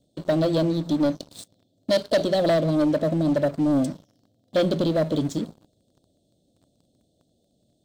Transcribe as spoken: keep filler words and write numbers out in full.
இருப்பாங்க. NED net net கட்டி தான் விளையாடுவாங்க. இந்த பக்கமும் அந்த பக்கமும் ரெண்டு பிரிவாக பிரிஞ்சு.